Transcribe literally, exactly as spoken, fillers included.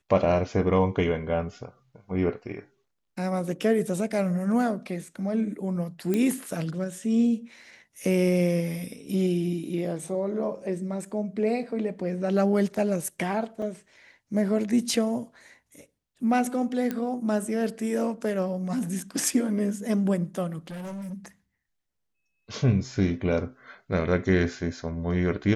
para darse bronca y venganza. Es muy divertido. Además de que ahorita sacaron uno nuevo, que es como el uno twist, algo así. eh, y, y eso lo- es más complejo y le puedes dar la vuelta a las cartas. Mejor dicho, eh, más complejo, más divertido, pero más discusiones en buen tono, claramente. Sí, claro. La verdad que sí, son muy divertidos.